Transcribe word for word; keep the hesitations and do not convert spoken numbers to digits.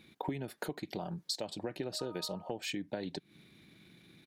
Queen of Coquitlam started regular service on Horseshoe Bay.